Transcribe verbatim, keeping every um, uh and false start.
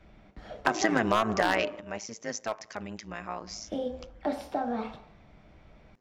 After my mom died, my sister stopped coming to my house. Take a strawberry.